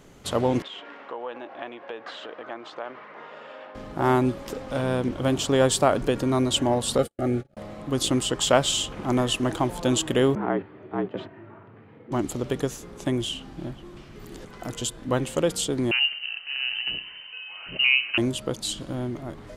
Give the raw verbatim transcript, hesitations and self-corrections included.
I won't go in any bids against them. And um, eventually I started bidding on the small stuff, and with some success, and as my confidence grew, I, I just went for the bigger th things. Yeah. I just went for it, and, yeah, things, but um, I,